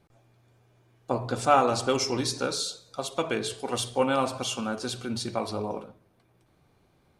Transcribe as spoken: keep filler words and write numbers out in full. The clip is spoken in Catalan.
Pel que fa a les veus solistes, els papers corresponen als personatges principals de l'obra.